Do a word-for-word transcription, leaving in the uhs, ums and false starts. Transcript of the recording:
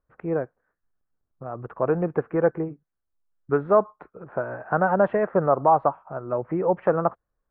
تفكيرك. بتقارني بتفكيرك ليه؟ بالظبط. فانا انا شايف ان اربعة صح. لو في اوبشن ان انا